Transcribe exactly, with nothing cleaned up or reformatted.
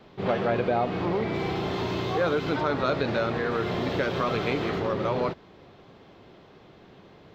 quite right about. Mm-hmm. Yeah, there's been times I've been down here where these guys probably hate me for it, but I'll walk